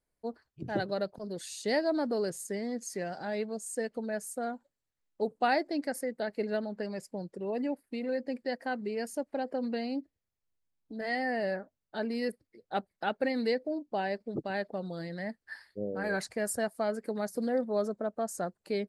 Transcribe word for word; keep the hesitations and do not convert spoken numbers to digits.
Cara, agora quando chega na adolescência, aí você começa. O pai tem que aceitar que ele já não tem mais controle, e o filho ele tem que ter a cabeça para também, né, ali a- aprender com o pai, com o pai, com a mãe, né? Ah, eu É, acho que essa é a fase que eu mais estou nervosa para passar, porque